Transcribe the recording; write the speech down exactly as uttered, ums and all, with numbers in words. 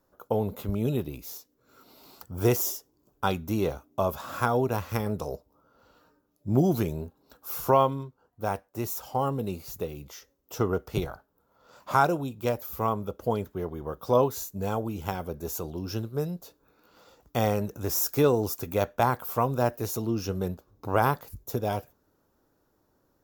own communities this idea of how to handle moving from that disharmony stage to repair. How do we get from the point where we were close, now we have a disillusionment, and the skills to get back from that disillusionment back to that